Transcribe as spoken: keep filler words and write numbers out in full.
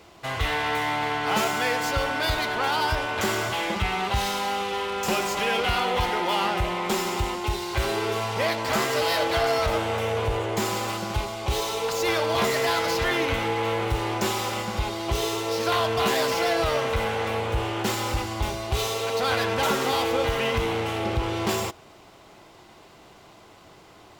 I've made so many cry, but still I wonder why. Here comes a little girl, I see her walking down the street. She's all by herself, I'm trying to knock off her feet.